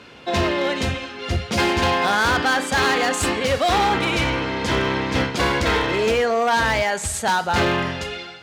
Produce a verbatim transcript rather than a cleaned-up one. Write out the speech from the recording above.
Опасаясь тревоги и лая собак.